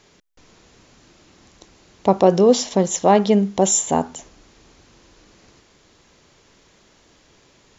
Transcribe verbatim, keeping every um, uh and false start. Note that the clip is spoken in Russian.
пападос фольксваген пассат